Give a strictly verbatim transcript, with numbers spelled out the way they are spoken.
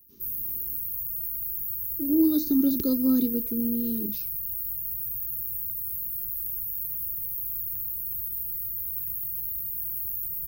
Голосом разговаривать умеешь.